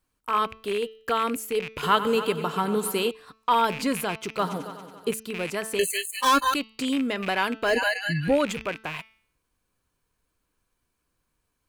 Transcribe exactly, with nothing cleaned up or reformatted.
آپ کے کام سے بھاگنے کے بہانوں سے عاجز آ چکا ہوں۔ اس کی وجہ سے آپ کے ٹیم ممبران پر بوجھ پڑتا ہے۔